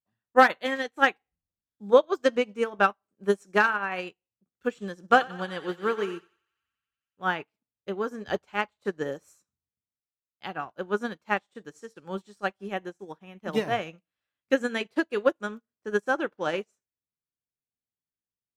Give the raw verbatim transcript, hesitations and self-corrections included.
Right, and it's like, what was the big deal about this guy pushing this button when it was really, like, it wasn't attached to this at all. It wasn't attached to the system. It was just like he had this little handheld Yeah. thing. Because then they took it with them to this other place.